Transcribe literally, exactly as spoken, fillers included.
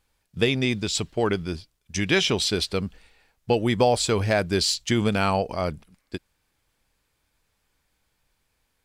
They need the support of the judicial system, but we've also had this juvenile uh,